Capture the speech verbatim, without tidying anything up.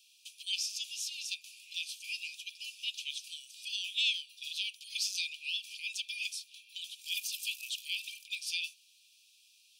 Prices of the season, plus finance with no interest for a full year. Closeout prices on all kinds of bikes. Hertz Bikes and Fitness grand opening sale.